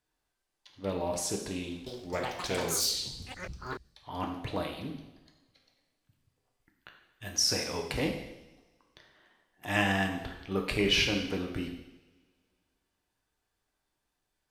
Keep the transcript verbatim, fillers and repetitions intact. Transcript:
velocity vectors on plane and say OK. And location will be